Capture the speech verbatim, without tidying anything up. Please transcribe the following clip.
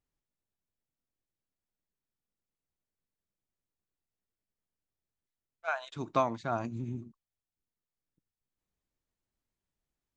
ใช่อันนี้ถูกต้องใช่